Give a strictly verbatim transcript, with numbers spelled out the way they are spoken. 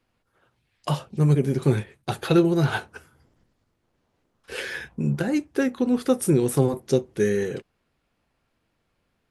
あ、名前が出てこない。あ、カルボナーラ。大体この二つに収まっちゃって、